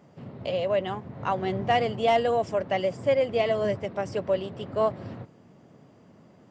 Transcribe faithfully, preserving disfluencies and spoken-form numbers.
eh, bueno, aumentar el diálogo, fortalecer el diálogo de este espacio político